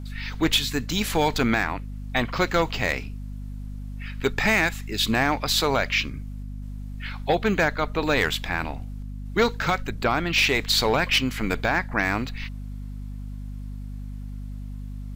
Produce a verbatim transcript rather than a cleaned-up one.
which is the default amount, and click OK. The path is now a selection. Open back up the Layers panel. We'll cut the diamond-shaped selection from the background